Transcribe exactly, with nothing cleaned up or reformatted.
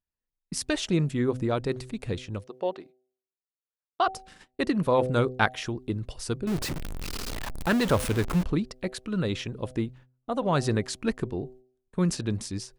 especially in view of the identification of the body. But it involved no actual impossibility, and it offered a complete explanation of the otherwise inexplicable coincidences